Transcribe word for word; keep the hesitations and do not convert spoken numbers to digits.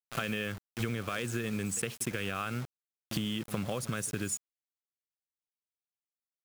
eine junge Waise in den sechziger Jahren, die vom Hausmeister des